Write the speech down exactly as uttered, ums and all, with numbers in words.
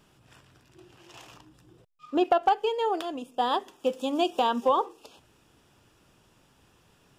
Mi papá tiene una amistad que tiene campo